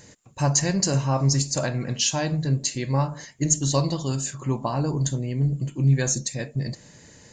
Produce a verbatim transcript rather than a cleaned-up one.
Patente haben sich zu einem entscheidenden Thema insbesondere für globale Unternehmen und Universitäten entwickelt.